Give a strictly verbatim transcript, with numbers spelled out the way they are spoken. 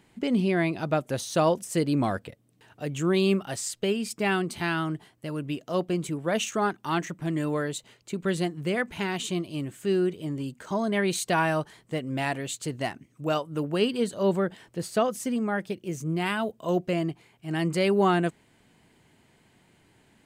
Been hearing about the Salt City Market, a dream, a space downtown that would be open to restaurant entrepreneurs to present their passion in food in the culinary style that matters to them. Well, the wait is over. The Salt City Market is now open, and on day one of